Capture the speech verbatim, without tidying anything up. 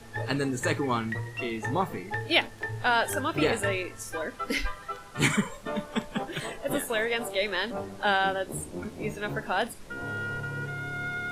And then the second one is Muffy. Yeah. Uh, so Muffy yeah. is a slur. It's a slur against gay men. Uh, that's used enough for C O Ds.